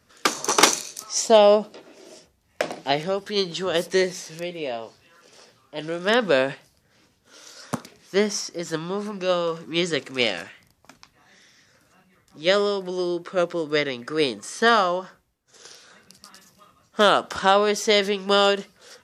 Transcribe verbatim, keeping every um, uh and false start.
So, I hope you enjoyed this video. And remember, this is a Move and Go music mirror. Yellow, blue, purple, red, and green. So, huh, power saving mode.